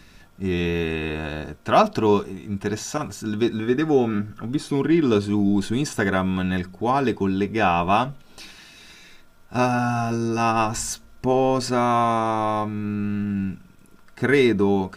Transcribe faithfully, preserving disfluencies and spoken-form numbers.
E, tra l'altro interessante, s- ve- vedevo, ho visto un reel su, su Instagram nel quale collegava eh, la sposa, mm, credo